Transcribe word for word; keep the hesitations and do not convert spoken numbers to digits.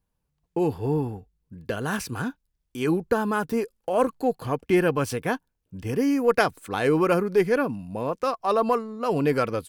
ओहो! डलासमा एउटामाथि अर्को खप्टिएर बसेका धेरैवटा फ्लाइओभरहरू देखेर म त अलमल्ल हुने गर्दछु।